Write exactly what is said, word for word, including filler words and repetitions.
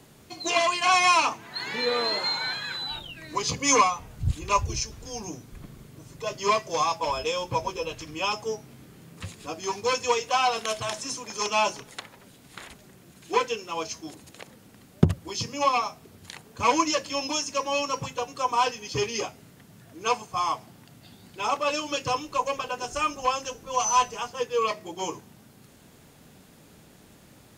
Mkuu wa wilaya. Ndio. Mheshimiwa, ninakushukuru ufikaji wako hapa wa leo pamoja na timu yako na viongozi wa idara na taasisi ulizonazo. Wote ninawashukuru. Mheshimiwa, kauli ya kiongozi kama wewe unapoitamka mahali ni sheria. Ninavyofahamu. Na hapa leo umetamka kwamba Dakasangu waanze kupewa hati hasa eneo la mgogoro.